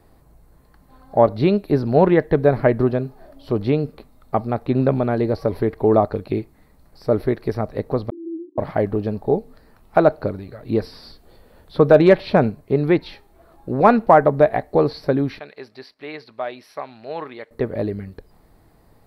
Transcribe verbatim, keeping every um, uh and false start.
और zinc is more reactive than hydrogen, so zinc अपना kingdom बना लेगा सल्फेट को उड़ा करके, सल्फेट के साथ एक्वस और हाइड्रोजन को अलग कर देगा. Yes, so the reaction in which one part of the aqueous solution is displaced by some more reactive element.